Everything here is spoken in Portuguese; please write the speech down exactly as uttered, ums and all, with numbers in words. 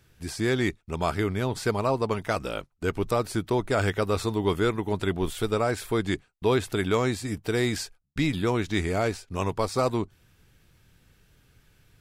disse ele numa reunião semanal da bancada. Deputado citou que a arrecadação do governo com tributos federais foi de dois trilhões e três bilhões de reais no ano passado